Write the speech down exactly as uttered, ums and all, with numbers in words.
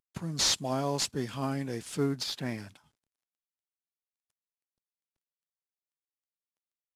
Prince smiles behind a food stand.